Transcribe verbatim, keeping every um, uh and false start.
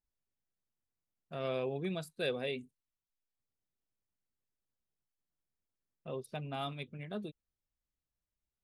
अ, वो भी मस्त है भाई। अ, उसका नाम एक मिनट ना।